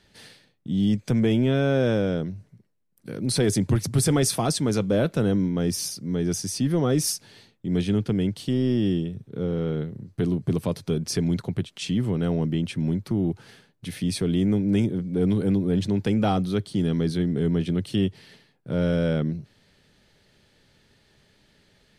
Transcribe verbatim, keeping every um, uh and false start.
E também é... não sei, assim, por, por ser mais fácil, mais aberta, né? Mais, mais acessível, mas imagino também que uh, pelo, pelo fato de ser muito competitivo, né? Um ambiente muito difícil ali, não, nem, eu não, eu não, a gente não tem dados aqui, né? Mas eu, eu imagino que uh,